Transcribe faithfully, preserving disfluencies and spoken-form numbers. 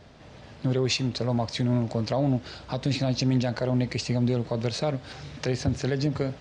nu reușim să luăm acțiuni unul contra unul, atunci când aducem mingea în care ne câștigăm duelul cu adversarul, trebuie să înțelegem că